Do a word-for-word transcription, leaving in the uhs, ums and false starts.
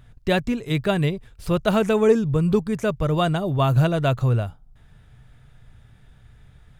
त्यातील एकाने स्वतःजवळील बंदुकीचा परवाना वाघाला दाखवला.